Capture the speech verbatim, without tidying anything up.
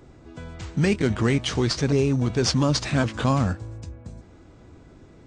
Make a great choice today with this must-have car.